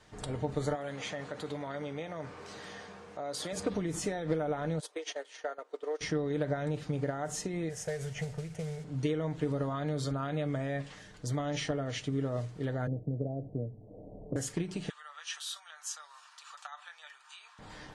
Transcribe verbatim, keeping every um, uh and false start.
Lepo pozdravljeni še enkrat tudi v mojem imenu. Slovenska policija je bila lani uspešnejša na področju ilegalnih migracij, saj je z učinkovitim delom pri varovanju zunanje meje zmanjšala število ilegalnih migracij. Razkritih je bilo več osumljencev tihotapljanja ljudi,